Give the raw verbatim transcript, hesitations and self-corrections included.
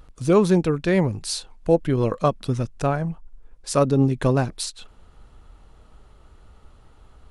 Those entertainments, popular up to that time, suddenly collapsed.